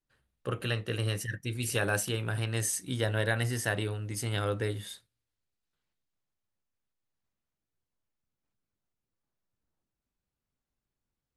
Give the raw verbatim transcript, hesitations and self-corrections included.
porque la inteligencia artificial hacía imágenes y ya no era necesario un diseñador de ellos.